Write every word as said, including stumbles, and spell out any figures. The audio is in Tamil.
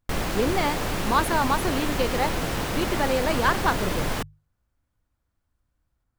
என்ன மாசா மாசம் லீவு கேக்குற? வீட்டு வேலையெல்லாம் யார் பாக்குறது?